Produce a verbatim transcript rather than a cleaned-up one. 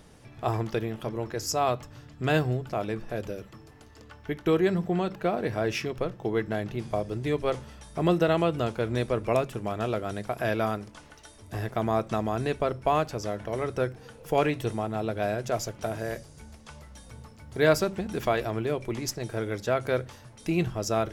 अहम तरीन खबरों के साथ मैं हूं तालिब हैदर। विक्टोरियन हुकूमत का रिहायशियों पर कोविड नाइन्टीन पाबंदियों पर अमल दरामद न करने पर बड़ा जुर्माना लगाने का ऐलान। अहकामात न मानने पर पाँच हज़ार डॉलर तक फौरी जुर्माना लगाया जा सकता है। रियासत में दिफाई अमले और पुलिस ने घर घर जाकर तीन हज़ार